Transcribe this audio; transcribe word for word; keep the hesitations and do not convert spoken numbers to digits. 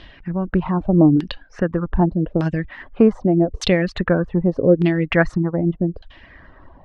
"I won't be half a moment," said the repentant father, hastening upstairs to go through his ordinary dressing arrangements.